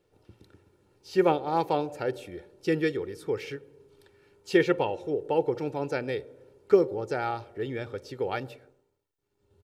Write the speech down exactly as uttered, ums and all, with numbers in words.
希望阿方采取坚决有力措施，切实保护包括中方在内各国在阿人员和机构安全。